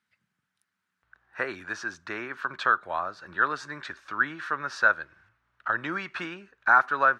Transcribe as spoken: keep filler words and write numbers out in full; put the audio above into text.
Hey, this is Dave from Turquoise, and you're listening to Three from the Seven. Our new E P, Afterlife